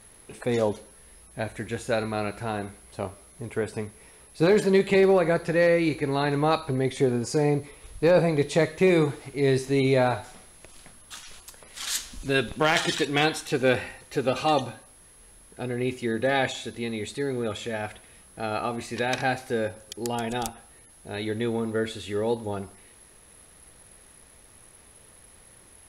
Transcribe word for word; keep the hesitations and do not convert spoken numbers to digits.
it failed after just that amount of time. So interesting. So there's the new cable I got today. You can line them up and make sure they're the same. The other thing to check too is the uh, the bracket that mounts to the to the hub underneath your dash at the end of your steering wheel shaft. Uh, obviously that has to line up, uh, your new one versus your old one.